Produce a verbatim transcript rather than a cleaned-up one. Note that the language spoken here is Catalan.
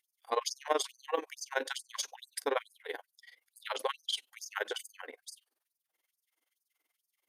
Els homes inclouen personatges masculins de la història i les dones personatges femenins.